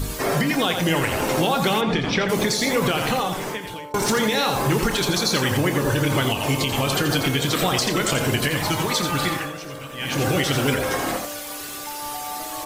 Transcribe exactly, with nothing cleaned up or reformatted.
Be like Mary. Log on to Chumba Casino dot com and play for free now. No purchase necessary. Void where prohibited by law. eighteen plus terms and conditions apply. See website for details. The voice of the preceding commercial was not the actual voice of the winner.